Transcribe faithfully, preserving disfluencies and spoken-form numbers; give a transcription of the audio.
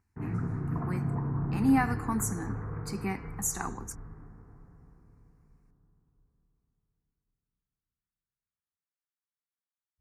with any other consonant to get a Star Wars.